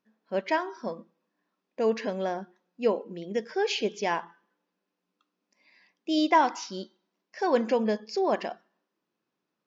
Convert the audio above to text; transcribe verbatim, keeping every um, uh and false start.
和张衡都成了有名的科学家。第一道题，课文中的作者